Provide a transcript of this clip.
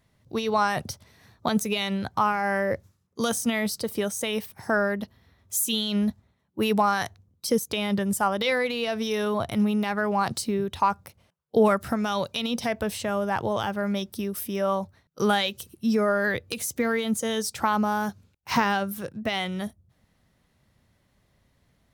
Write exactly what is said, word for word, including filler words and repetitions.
We want, once again, our listeners to feel safe, heard, seen. We want to stand in solidarity of you, and we never want to talk or promote any type of show that will ever make you feel like your experiences, trauma, have been